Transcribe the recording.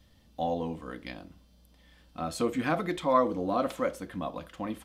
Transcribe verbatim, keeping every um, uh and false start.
all over again. Uh, so if you have a guitar with a lot of frets that come up, like twenty-four